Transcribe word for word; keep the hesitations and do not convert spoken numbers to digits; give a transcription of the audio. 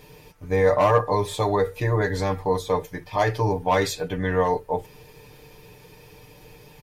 There are also a few examples of the title Vice Admiral of